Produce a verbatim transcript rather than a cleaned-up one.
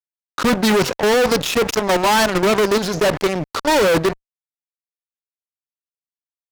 could be with all the chips on the line, and whoever loses that game could